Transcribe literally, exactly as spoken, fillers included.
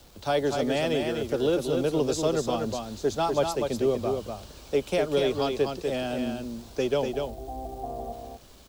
The tiger's a man-eater. If it lives in the middle of the Sundarbans, there's not much they can do about it. They can't really hunt it, and they don't.